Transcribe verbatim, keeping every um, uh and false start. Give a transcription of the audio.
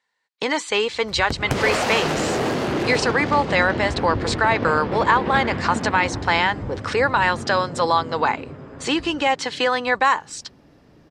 in a safe and judgment-free space. Your Cerebral therapist or prescriber will outline a customized plan with clear milestones along the way, so you can get to feeling your best.